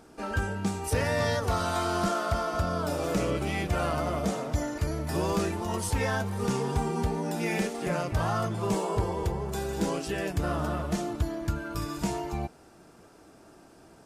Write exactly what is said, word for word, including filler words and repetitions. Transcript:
Celá rodina tvojmu sviatku nech ťa Pán Boh požehná.